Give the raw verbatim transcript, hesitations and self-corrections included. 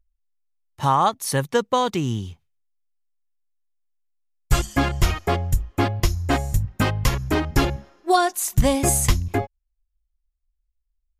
Parts of the body. What's this?